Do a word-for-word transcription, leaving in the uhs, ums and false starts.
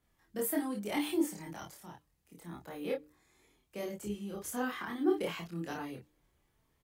بس أنا ودي الحين يصير عندها أطفال. قلت أنا طيب. قالت هي وبصراحة أنا ما أبي أحد من قرايب.